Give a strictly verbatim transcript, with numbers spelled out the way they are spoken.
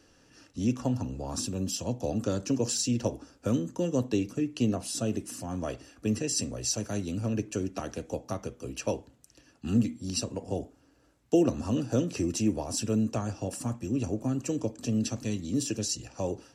以抗衡華盛頓所講嘅中國試圖響該個地區建立勢力範圍並且成為世界影響力最大嘅國家嘅舉措。五月二十六號，布林肯響喬治華盛頓大學發表有關中國政策嘅演說嘅時候，